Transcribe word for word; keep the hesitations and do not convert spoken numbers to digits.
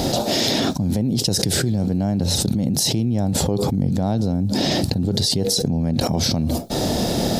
Und wenn ich das Gefühl habe, nein, das wird mir in zehn Jahren vollkommen egal sein, dann wird es jetzt im Moment auch schon